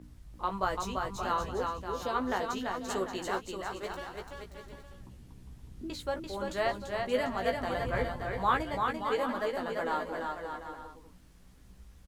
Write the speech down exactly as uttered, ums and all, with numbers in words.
अंबाजी, दागो, ஷாம்லாஜி, சோட்டிலா, ஈஸ்வர் போன்ற பிற மத தலங்கள் மாநிலத்தின் பிற மத தலங்களாகும்.